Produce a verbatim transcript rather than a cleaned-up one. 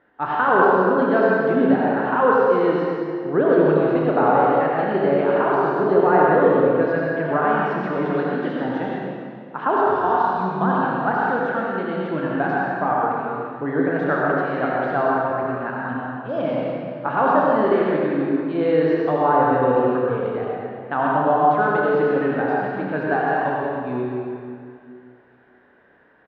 A house really doesn't do that. A house is really, when you think about it, at the end of the day, a house is really a liability because in, in Ryan's situation, like we just mentioned, a house costs you money unless you're turning it into an investment property where you're going to start renting it out yourself and bringing that money in. A house at the end of the day for you is a liability from day to day. Now, in the long term, it is a good investment because that's helping you